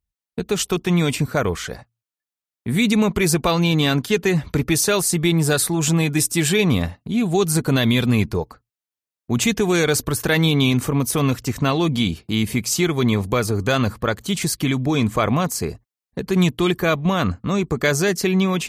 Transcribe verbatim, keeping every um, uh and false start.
Это что-то не очень хорошее. Видимо, при заполнении анкеты приписал себе незаслуженные достижения, и вот закономерный итог. Учитывая распространение информационных технологий и фиксирование в базах данных практически любой информации, это не только обман, но и показатель не очень